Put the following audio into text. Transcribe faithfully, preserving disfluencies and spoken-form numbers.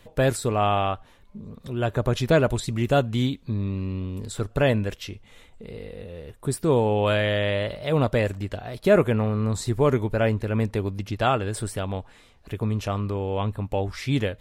perso la, la capacità e la possibilità di mh, sorprenderci. Eh, questo è, è una perdita. È chiaro che non, non si può recuperare interamente col digitale. Adesso stiamo ricominciando anche un po' a uscire